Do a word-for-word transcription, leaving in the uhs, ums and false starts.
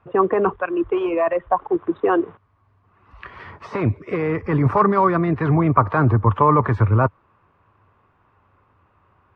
que nos permite llegar a estas conclusiones. Sí, eh, el informe obviamente es muy impactante por todo lo que se relata.